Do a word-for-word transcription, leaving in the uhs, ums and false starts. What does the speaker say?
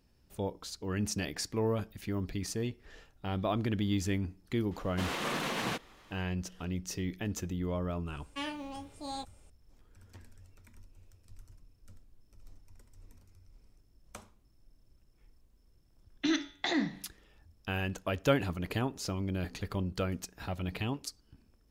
Firefox or Internet Explorer if you're on P C, um, but I'm going to be using Google Chrome, and I need to enter the U R L now. And I don't have an account, so I'm going to click on don't have an account.